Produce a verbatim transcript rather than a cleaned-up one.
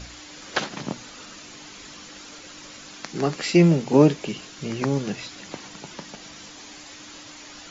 Максим Горький. Юность.